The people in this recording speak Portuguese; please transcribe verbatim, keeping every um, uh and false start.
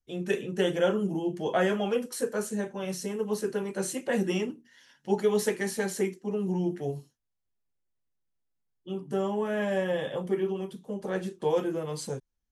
inte- integrar um grupo. Aí, é o momento que você está se reconhecendo, você também está se perdendo, porque você quer ser aceito por um grupo. Então, é, é um período muito contraditório da nossa vida.